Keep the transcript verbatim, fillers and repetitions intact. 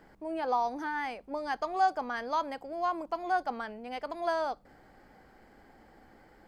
มึงอย่าร้องไห้มึงอะต้องเลิกกับมันรอบนี้กูว่ามึงต้องเลิกกับมันยังไงก็ต้องเลิก